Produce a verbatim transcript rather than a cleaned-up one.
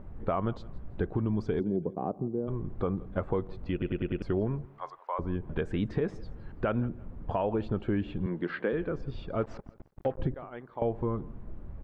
damit, der Kunde muss ja irgendwo beraten werden, dann erfolgt die Revision, also quasi der Sehtest. Dann brauche ich natürlich ein Gestell, das ich als Optiker einkaufe.